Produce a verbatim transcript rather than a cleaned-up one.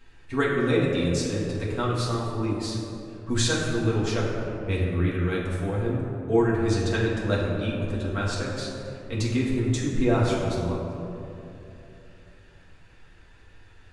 Drake related the incident to the Count of Saint-Felice, who sent for the little shepherd, made him read and write before him, ordered his attendant to let him eat with the domestics, and to give him two piastres alone.